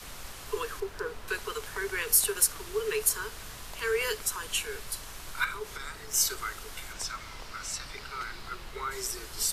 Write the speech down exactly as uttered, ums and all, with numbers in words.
I spoke with the program service coordinator, Harriet Teichert. How bad is cervical cancer more specifically, and why is it